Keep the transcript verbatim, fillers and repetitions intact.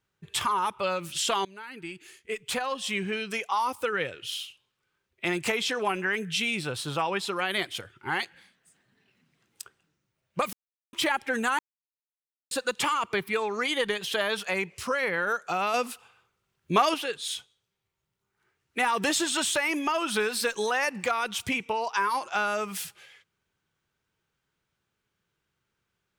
top of Psalm ninety, it tells you who the author is. And in case you're wondering, Jesus is always the right answer, all right? But chapter nine, it's at the top. If you'll read it, it says, a prayer of Moses. Now, this is the same Moses that led God's people out of